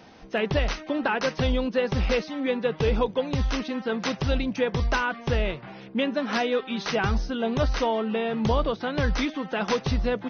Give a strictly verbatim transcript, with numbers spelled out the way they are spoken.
再者，供大家承用这是核心原则，最后供应属性政府指令绝不打折。免征还有一项是恁个说的，摩托三轮低速载荷汽车不